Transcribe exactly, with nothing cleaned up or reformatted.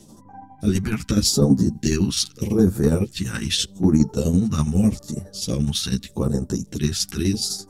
A libertação de Deus reverte a escuridão da morte. Salmo cento e quarenta e três, três.